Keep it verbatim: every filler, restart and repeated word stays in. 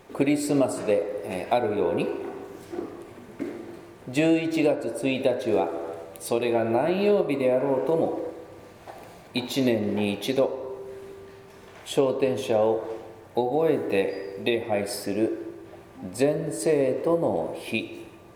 クリスマスであるように、じゅういちがつついたちはそれが何曜日であろうともいちねんに一度昇天者を覚えて礼拝する全生徒の日